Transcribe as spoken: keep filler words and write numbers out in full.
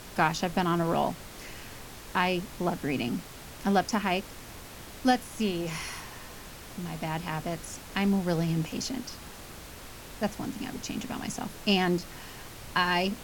Gosh, I've been on a roll. I love reading. I love to hike. Let's see. My bad habits. I'm really impatient. That's one thing I would change about myself. And I